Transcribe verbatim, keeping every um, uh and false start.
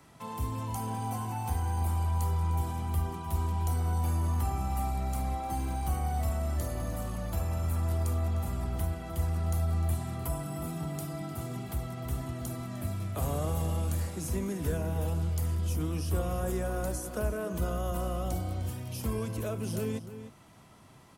Земля, чужая сторона, чуть обжить.